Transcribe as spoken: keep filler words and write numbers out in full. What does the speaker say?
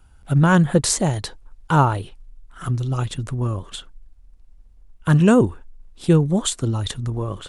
a man had said, I am the light of the world. And lo, here was the light of the world.